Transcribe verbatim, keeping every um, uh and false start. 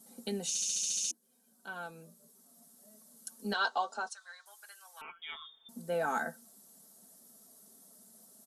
in the sh, um, not all costs are variable, but in the long, they are.